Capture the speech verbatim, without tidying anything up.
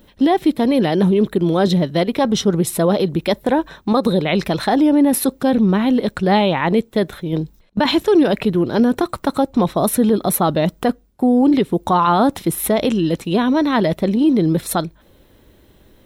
لافتا إلى أنه يمكن مواجهة ذلك بشرب السوائل بكثرة، مضغ العلكة الخالية من السكر مع الإقلاع عن التدخين. باحثون يؤكدون أن طقطقة مفاصل الأصابع تكون لفقاعات في السائل التي يعمل على تليين المفصل.